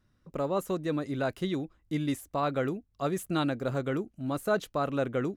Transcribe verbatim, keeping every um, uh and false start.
ಪ್ರವಾಸೋದ್ಯಮ ಇಲಾಖೆಯು ಇಲ್ಲಿ ಸ್ಪಾಗಳು, ಅವಿಸ್ನಾನ ಗೃಹಗಳು, ಮಸಾಜ್ ಪಾರ್ಲರ್ಗಳು